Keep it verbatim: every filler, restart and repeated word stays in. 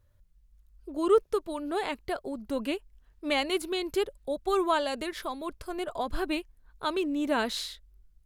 গুরুত্বপূর্ণ একটা উদ্যোগে ম্যানেজমেন্টের ওপরওয়ালাদের সমর্থনের অভাবে আমি নিরাশ।